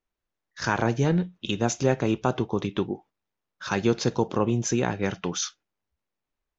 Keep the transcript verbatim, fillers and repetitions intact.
Jarraian, idazleak aipatuko ditugu, jaiotzeko probintzia agertuz.